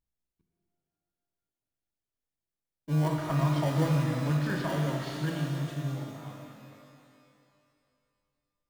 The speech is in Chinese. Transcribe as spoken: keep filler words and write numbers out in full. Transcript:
我可能好多年，我至少有十年没去过。